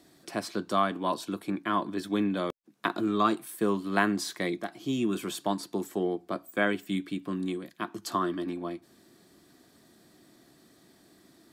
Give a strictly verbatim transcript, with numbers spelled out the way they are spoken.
Tesla died whilst looking out of his window at a light-filled landscape that he was responsible for, but very few people knew it, at the time anyway.